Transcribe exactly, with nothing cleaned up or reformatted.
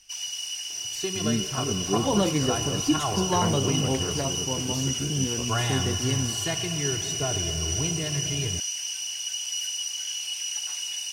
Olabilir. Hiç kullanmadığım o platformu, onu bilmiyorum. Bir şey de diyemeyim.